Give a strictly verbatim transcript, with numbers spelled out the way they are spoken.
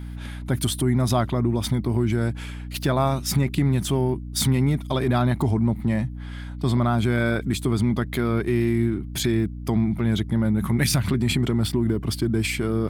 tak to stojí na základu vlastně toho, že chtěla s někým něco směnit, ale ideálně jako hodnotně. To znamená, že když to vezmu, tak i při tom úplně řekněme jako nejzákladnějším řemeslu, kde prostě jdeš